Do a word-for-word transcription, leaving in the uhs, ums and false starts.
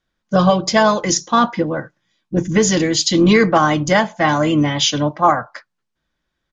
The hotel is popular with visitors to nearby Death Valley National Park.